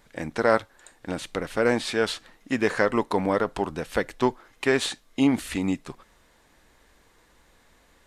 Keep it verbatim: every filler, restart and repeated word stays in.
entrar en las preferencias y dejarlo como era por defecto, que es infinito.